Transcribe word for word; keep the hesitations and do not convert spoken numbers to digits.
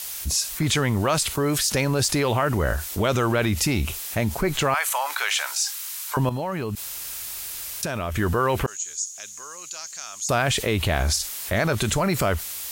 Featuring rust-proof stainless steel hardware, weather-ready teak, and quick-dry foam cushions. For Memorial Day off your Burrow purchase at burrow dot com slash A cast and up to twenty-five